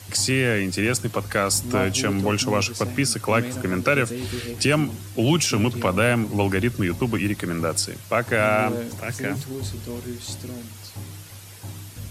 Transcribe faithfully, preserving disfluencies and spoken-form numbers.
Алексея, интересный подкаст. Чем больше ваших подписок, лайков, комментариев, тем лучше мы попадаем в алгоритмы Ютуба и рекомендации. Пока. Пока.